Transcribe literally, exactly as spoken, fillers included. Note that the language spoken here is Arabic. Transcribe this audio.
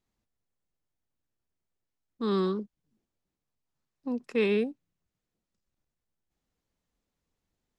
امم. اوكي.